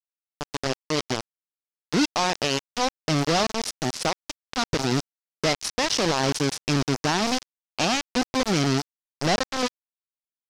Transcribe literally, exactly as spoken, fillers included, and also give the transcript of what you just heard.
We are a health and wellness consulting company that specializes in designing and implementing medical